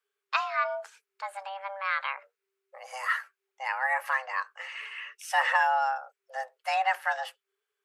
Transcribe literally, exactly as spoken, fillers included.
And does it even matter? Yeah, yeah, we're gonna find out. So, the data for this